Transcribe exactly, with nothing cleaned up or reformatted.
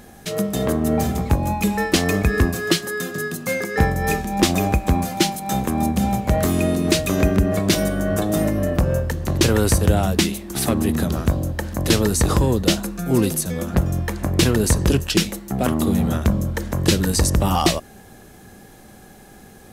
Treba da se radi fabrikama, treba da se hoda ulicama, treba da se trči parkovima, treba da se spava.